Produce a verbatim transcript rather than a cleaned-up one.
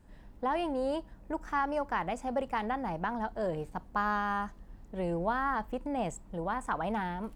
แล้วอย่างนี้ลูกค้ามีโอกาสได้ใช้บริการด้านไหนบ้างแล้วเอ่ยสปาหรือว่าฟิตเนสหรือว่าสระว่ายน้ำ